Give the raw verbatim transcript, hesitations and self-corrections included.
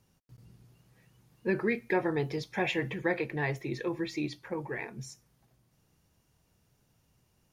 The Greek government is pressured to recognize these overseas programs.